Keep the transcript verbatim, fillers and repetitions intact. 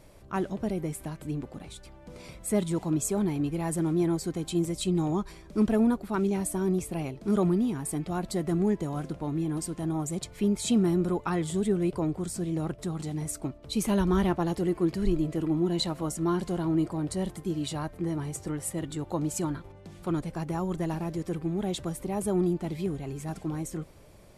al Operei de Stat din București. Sergiu Comisioane emigrează în o mie nouă sute cincizeci și nouă împreună cu familia sa în Israel. În România se întoarce de multe ori după o mie nouă sute nouăzeci, fiind și membru al juriului concursurilor George Enescu. Și sala mare a Palatului Culturii din Târgu Mureș a fost martor a unui concert dirijat de maestrul Sergiu Comisioana. Fonoteca de Aur de la Radio Târgu Mureș păstrează un interviu realizat cu maestrul